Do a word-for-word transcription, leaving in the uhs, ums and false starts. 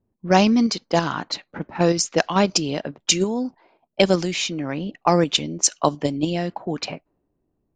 Raymond Dart proposed the idea of dual evolutionary origins of the neocortex.